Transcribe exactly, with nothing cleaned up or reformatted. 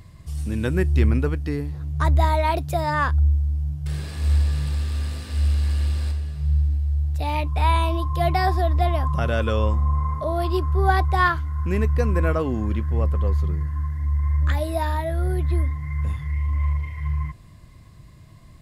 നിന്റെ നെറ്റിയം എന്താ പറ്റി? അതാളടിച്ചതാ ചേട്ടാ. എനിക്ക് ഡൗസർ തരോ? തരാലോ. ഊരിപ്പോവാത്ത നിനക്ക് എന്തിനാടാ ഊരിപ്പോവാത്ത ഡൗസർ? അയാൾ ഊരും.